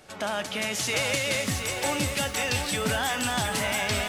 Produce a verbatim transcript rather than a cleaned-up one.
कैसे उनका दिल चुराना है।